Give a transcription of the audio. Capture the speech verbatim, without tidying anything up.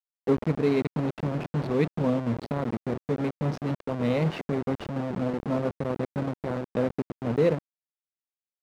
eu quebrei ele quando eu tinha acho, uns oito anos, sabe? Foi meio que um acidente doméstico, eu bati na, na, na lateral da cama, que era feita de madeira.